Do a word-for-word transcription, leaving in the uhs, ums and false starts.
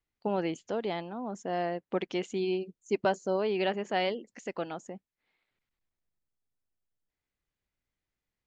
como de historia, ¿no? O sea, porque sí, sí pasó y gracias a él es que se conoce.